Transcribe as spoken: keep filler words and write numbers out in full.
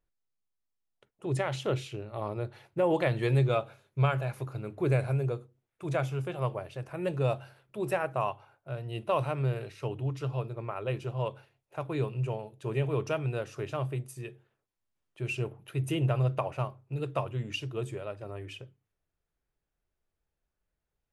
度假设施啊，那那我感觉那个马尔代夫可能贵在它那个度假设施非常的完善，它那个度假岛，呃，你到他们首都之后，那个马累之后，它会有那种酒店会有专门的水上飞机，就是会接你到那个岛上，那个岛就与世隔绝了，相当于是。